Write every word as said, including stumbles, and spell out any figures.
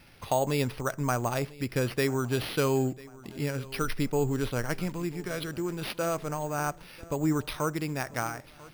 call me and threaten my life because they were just so, you know, church people who were just like, I can't believe you guys are doing this stuff and all that. But we were targeting that guy.